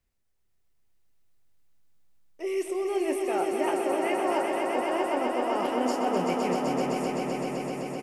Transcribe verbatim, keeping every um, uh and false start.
えー、そうなんですか。いや、それはお母様とは話多分できると思います。